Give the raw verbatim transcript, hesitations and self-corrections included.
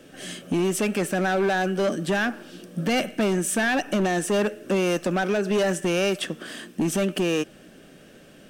Y dicen que están hablando ya de pensar en hacer, eh, tomar las vías de hecho. Dicen que